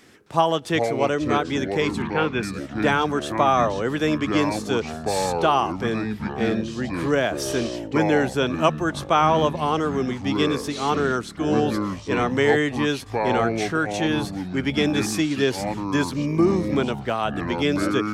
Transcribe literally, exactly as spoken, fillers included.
politics or whatever might be the case, there's kind of this downward spiral. Everything begins to stop and, and regress. And when there's an upward spiral of honor, when we begin to see honor in our schools, in our marriages, in our churches, we begin to see this, this movement of God that begins to